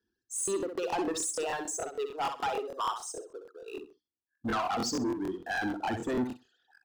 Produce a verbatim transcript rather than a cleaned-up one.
see that they understand something without biting them off so quickly. No, absolutely. And I think